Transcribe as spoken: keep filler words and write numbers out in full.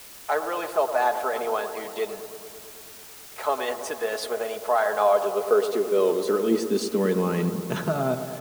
I really felt bad for anyone who didn't come into this with any prior knowledge of the first two films, or at least this storyline.